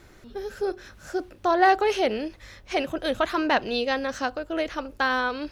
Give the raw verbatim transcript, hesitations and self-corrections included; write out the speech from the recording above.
คือคือตอนแรกก็เห็นเห็นคนอื่นเขาทำแบบนี้กันนะคะก้อยก็เลยทำตาม